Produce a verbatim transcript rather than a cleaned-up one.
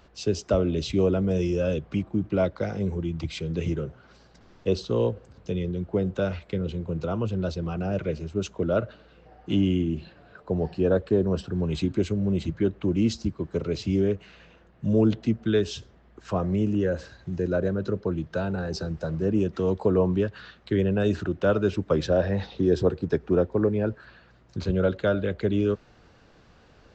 se estableció la medida de pico y placa en jurisdicción de Girón. Esto teniendo en cuenta que nos encontramos en la semana de receso escolar y como quiera que nuestro municipio es un municipio turístico que recibe múltiples familias del área metropolitana, de Santander y de todo Colombia que vienen a disfrutar de su paisaje y de su arquitectura colonial, el señor alcalde ha querido